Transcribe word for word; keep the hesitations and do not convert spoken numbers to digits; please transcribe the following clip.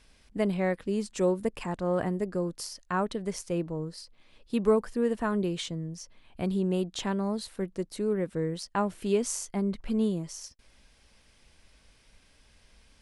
Then Heracles drove the cattle and the goats out of the stables. He broke through the foundations, and he made channels for the two rivers, Alpheus and Peneus.